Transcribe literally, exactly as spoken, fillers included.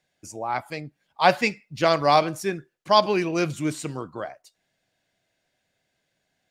is laughing. I think Jon Robinson probably lives with some regret.